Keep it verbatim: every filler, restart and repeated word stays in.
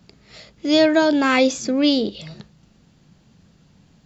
zero nine three